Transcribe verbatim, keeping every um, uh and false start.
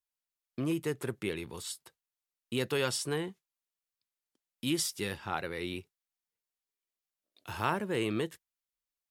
Mějte trpělivost. Je to jasné? Jistě, Harvey. Harvey Met